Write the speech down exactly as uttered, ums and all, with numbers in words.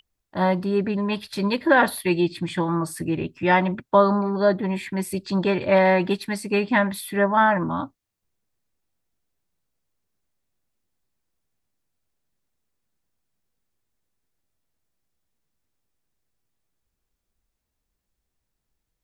e, diyebilmek için ne kadar süre geçmiş olması gerekiyor? Yani bir bağımlılığa dönüşmesi için ge- e, geçmesi gereken bir süre var mı?